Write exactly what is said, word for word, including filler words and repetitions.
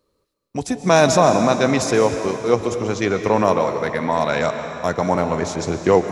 Mutta sitten mä en saanut, mä en tiedä missä johtuu, johtuisiko se siitä, että Ronaldo alkoi tekemään maaleja ja aika monella vissiin se joukko